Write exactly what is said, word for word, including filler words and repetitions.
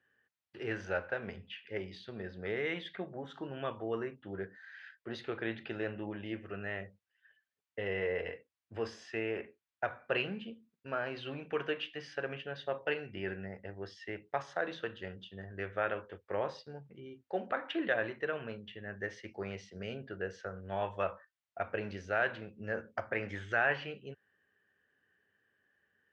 Exatamente, é isso mesmo. É isso que eu busco numa boa leitura. Por isso que eu acredito que lendo o livro, né, eh, você aprende, mas o importante necessariamente não é só aprender, né, é você passar isso adiante, né, levar ao teu próximo e compartilhar literalmente, né, desse conhecimento, dessa nova aprendizagem, né, aprendizagem e